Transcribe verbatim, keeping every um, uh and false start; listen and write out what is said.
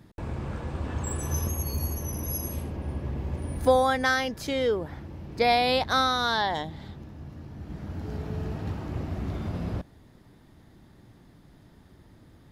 four nine two, J R.